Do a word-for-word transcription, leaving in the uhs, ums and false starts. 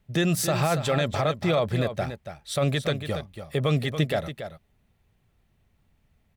ଦିନ୍ ଶାହା ଜଣେ ଭାରତୀୟ ଅଭିନେତା, ସଙ୍ଗୀତଜ୍ଞ ଏବଂ ଗୀତିକାର।